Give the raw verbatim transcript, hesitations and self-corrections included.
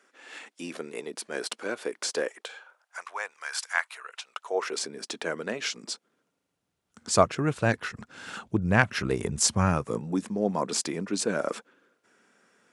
even in its most perfect state, and when most accurate and cautious in its determinations. Such a reflection would naturally inspire them with more modesty and reserve.